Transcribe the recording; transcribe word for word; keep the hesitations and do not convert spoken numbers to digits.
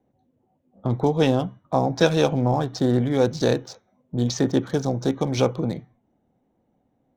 Un Coréen a antérieurement été élu à Diète, mais il s'était présenté comme Japonais.